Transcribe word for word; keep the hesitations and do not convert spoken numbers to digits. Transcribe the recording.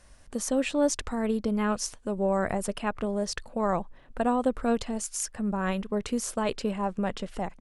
The Socialist Party denounced the war as a capitalist quarrel, but all the protests combined were too slight to have much effect.